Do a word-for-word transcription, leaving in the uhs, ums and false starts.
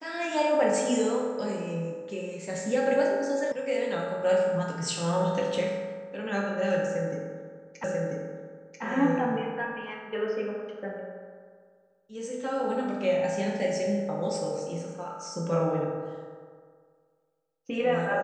Hay algo parecido eh, que se hacía, pero igual se empezó a hacer, creo que deben haber comprado el formato que se llamaba MasterChef, pero no me va a poner adolescente. adolescente. Ah, Eh, también, también. Yo lo sigo mucho también. y ese estaba bueno porque hacían las tradiciones de famosos y eso estaba súper bueno. Sí, Se la me verdad, daba.